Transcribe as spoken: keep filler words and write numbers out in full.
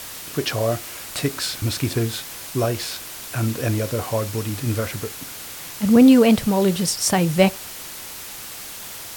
which are ticks, mosquitoes, lice, and any other hard-bodied invertebrate. And when you entomologists say vector,